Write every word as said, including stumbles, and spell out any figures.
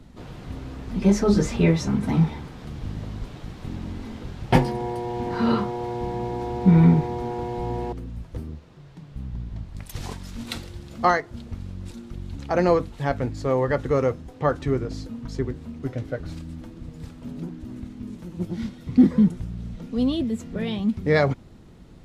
I guess we'll just hear something. hmm. Alright. I don't know what happened, so we're going to have to go to part two of this. See what we can fix. We need the spring. Yeah.